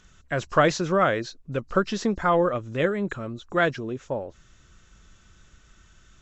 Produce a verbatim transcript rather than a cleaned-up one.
As prices rise, the purchasing power of their incomes gradually falls.